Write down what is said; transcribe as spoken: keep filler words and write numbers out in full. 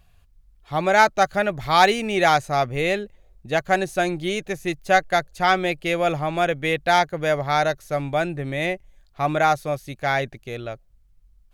हमरा तखन भारी निराशा भेल जखन सङ्गीत शिक्षक कक्षामे केवल हमर बेटाक व्यवहारक सम्बन्धमे हमरासँ शिकायत केलक।